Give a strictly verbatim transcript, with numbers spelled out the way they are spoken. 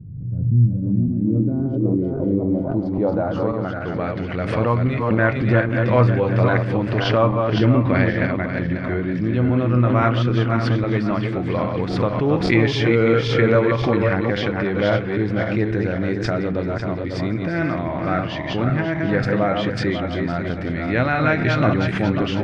Minden olyan kiadást, ami, ami olyan plusz kiadás, hogy megpróbáltuk lefaragni, mert ugye az volt a legfontosabb, hogy a munkahelyeket meg tudjuk őrizni. Ugye Monoron a város azért viszonylag egy nagy foglalkoztató, és, és például a konyhák esetében főznek kétezer-négyszáz adagot napi szinten a városi konyhák, ugye ezt a városi cég üzemelteti még jelenleg, és nagyon fontos,